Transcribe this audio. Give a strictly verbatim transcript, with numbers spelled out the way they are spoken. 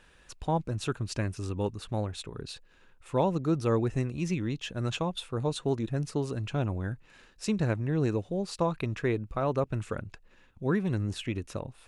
Its pomp and circumstances about the smaller stores. For all the goods are within easy reach, and the shops for household utensils and chinaware seem to have nearly the whole stock in trade piled up in front, or even in the street itself.